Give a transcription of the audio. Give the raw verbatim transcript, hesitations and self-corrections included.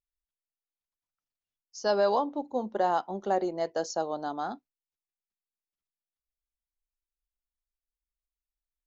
Sabeu on puc comprar un clarinet de segona mà?